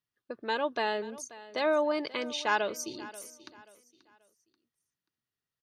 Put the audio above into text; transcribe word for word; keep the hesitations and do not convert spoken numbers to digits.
With metal bends, there are wind and shadow seeds.